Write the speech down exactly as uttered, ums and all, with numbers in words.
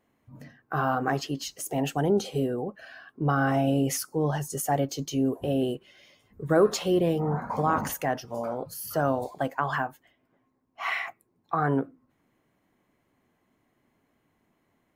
Um, I teach Spanish one and two. My school has decided to do a rotating block schedule. So like I'll have on